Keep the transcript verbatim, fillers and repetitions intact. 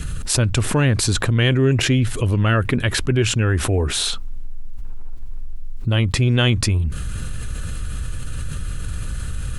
sent to France as Commander-in-Chief of American Expeditionary Force. nineteen nineteen.